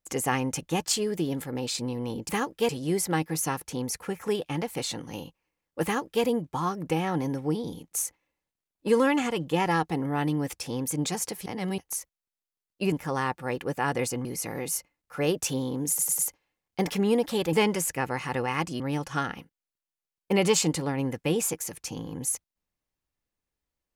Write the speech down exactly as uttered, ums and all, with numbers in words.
designed to get you the information you need without getting to use Microsoft Teams quickly and efficiently, without getting bogged down in the weeds. You learn how to get up and running with Teams in just a few minutes. You can collaborate with others and users, create teams, and communicate, and then discover how to add in real time. In addition to learning the basics of Teams,